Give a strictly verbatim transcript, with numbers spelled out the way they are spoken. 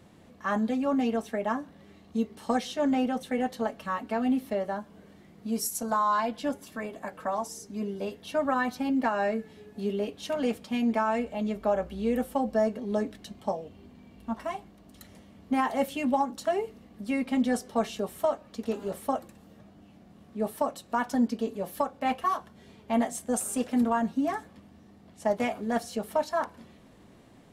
under your needle threader. You push your needle threader till it can't go any further. You slide your thread across, you let your right hand go, you let your left hand go, and you've got a beautiful big loop to pull. Okay? Now if you want to, you can just push your foot to get your foot, your foot button to get your foot back up, and it's the second one here. So that lifts your foot up.